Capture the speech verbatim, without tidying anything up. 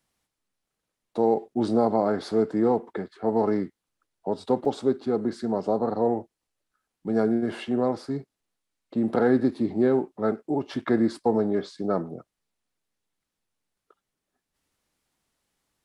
To uznáva aj svätý Job, keď hovorí, hoď to posvetí, aby si ma zavrhol, mňa nevšímal si, kým prejde ti hnev, len urči, kedy spomenieš si na mňa.